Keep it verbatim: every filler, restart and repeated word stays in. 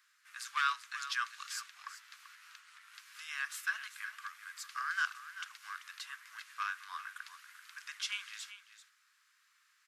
as well as jumbless support. The aesthetic improvements are enough to warrant the ten point five moniker, but the changes